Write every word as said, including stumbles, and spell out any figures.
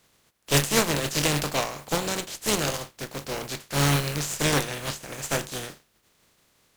月曜日の一限とかこんなにきついんだなっていうことを実感するようになりましたね、最近。